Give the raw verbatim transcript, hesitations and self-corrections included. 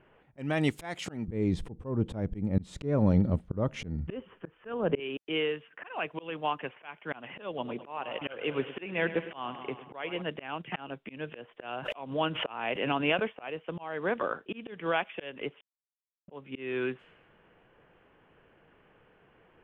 and manufacturing bays for prototyping and scaling of production. This facility is kind of like Willy Wonka's factory on a hill when we bought it. You know, it was sitting there defunct. It's right in the downtown of Buena Vista on one side, and on the other side is the Maury River. Either direction, it's views.